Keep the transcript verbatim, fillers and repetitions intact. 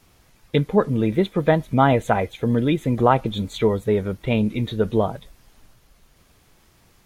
Importantly, this prevents myocytes from releasing glycogen stores they have obtained into the blood.